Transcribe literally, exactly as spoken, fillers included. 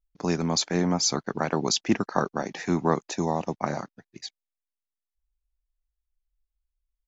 Probably the most famous circuit rider was Peter Cartwright, who wrote two autobiographies.